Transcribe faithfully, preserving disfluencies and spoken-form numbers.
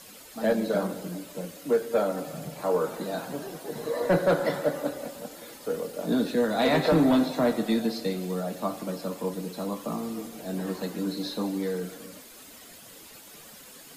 And um, with uh, Howard. Yeah. Sorry about that. No, sure. I actually once tried to do this thing where I talked to myself over the telephone, and it was like, it was just so weird.